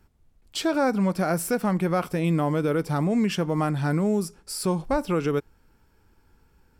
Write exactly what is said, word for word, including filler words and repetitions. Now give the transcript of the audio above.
چقدر متاسفم که وقت این نامه داره تموم میشه و من هنوز صحبت راجع به